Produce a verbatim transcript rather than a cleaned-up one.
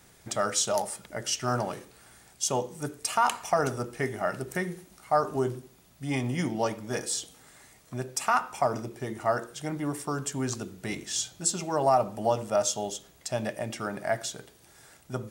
to ourself externally. So the top part of the pig heart, the pig heart would be in you like this. And the top part of the pig heart is going to be referred to as the base. This is where a lot of blood vessels tend to enter and exit. The